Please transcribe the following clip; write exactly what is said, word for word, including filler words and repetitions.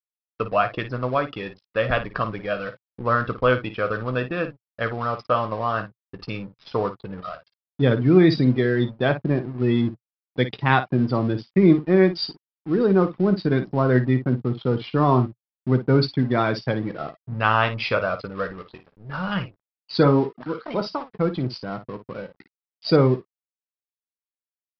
the black kids and the white kids. They had to come together, learn to play with each other, and when they did, everyone else fell in the line. The team soared to new heights. Yeah, Julius and Gary definitely the captains on this team, and it's really no coincidence why their defense was so strong with those two guys heading it up. Nine shutouts in the regular season. Nine. So Nine. let's talk coaching staff real quick. So